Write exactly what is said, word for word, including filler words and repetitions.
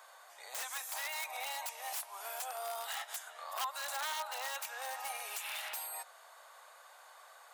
Everything in this world, all that I'll ever need.